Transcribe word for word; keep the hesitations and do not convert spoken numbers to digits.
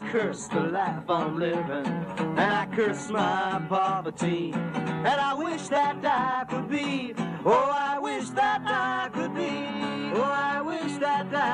Curse the life I'm living, and I curse my poverty, and I wish that I could be, oh I wish that I could be, oh I wish that I